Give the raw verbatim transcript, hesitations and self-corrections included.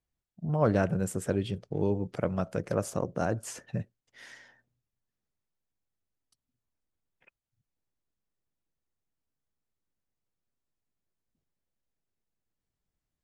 uma olhada nessa série de novo pra matar aquelas saudades.